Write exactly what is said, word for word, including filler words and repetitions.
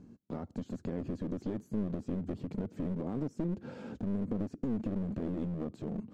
praktisch das gleiche ist wie das letzte, nur dass irgendwelche Knöpfe irgendwo anders sind, dann nennt man das inkrementelle Innovation.